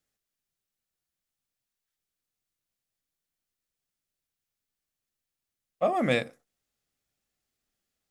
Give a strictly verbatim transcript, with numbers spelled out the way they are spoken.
Ah ouais, mais